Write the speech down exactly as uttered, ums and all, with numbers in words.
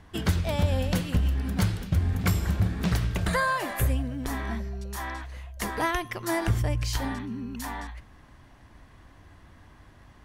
Hurting like a malefiction.